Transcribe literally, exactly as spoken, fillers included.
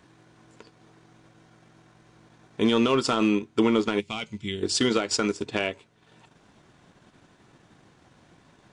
And you'll notice on the Windows ninety-five computer, as soon as I send this attack,